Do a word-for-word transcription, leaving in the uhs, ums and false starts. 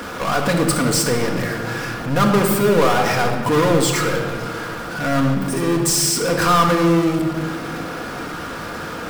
I think it's going to stay in there. Number four, I have Girls Trip. Um, it's a comedy.